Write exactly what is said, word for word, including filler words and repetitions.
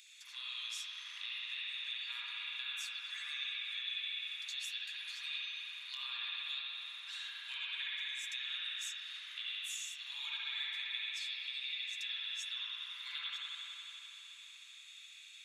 clothes, and then you'll be happy. And that's really, really just a complete lie. What, what America has done is, it's, what American mainstream media has done is not, we're not